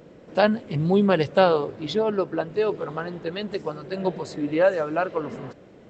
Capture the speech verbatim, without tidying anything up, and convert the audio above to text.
están en muy mal estado y yo lo planteo permanentemente cuando tengo posibilidad de hablar con los funcionarios.